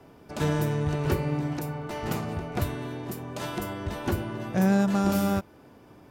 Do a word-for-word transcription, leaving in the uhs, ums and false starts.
Am I